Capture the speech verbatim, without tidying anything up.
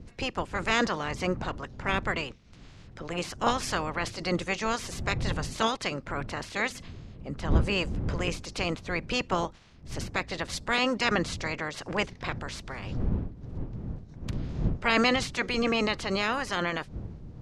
people for vandalizing public property. Police also arrested individuals suspected of assaulting protesters. In Tel Aviv, police detained three people suspected of spraying demonstrators with pepper spray. Prime Minister Benjamin Netanyahu is on an